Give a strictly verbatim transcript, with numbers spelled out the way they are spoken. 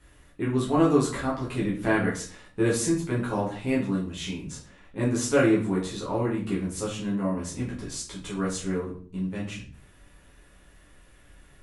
It was one of those complicated fabrics that have since been called handling machines, and the study of which has already given such an enormous impetus to terrestrial invention.